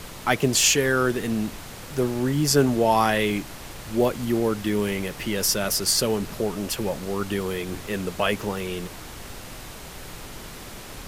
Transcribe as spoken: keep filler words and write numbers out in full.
I can share in the reason why what you're doing at P S S is so important to what we're doing in the bike lane.